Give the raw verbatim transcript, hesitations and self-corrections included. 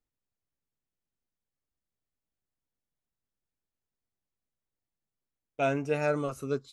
Bence her masada